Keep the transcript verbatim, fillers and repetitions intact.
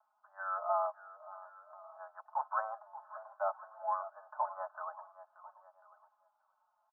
beer, um, you know, your more brandy stuff and more in cognac or liquid.